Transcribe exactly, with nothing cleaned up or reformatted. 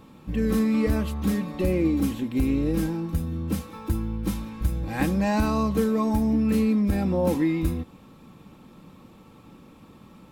Do yesterdays again, and now they're only memories.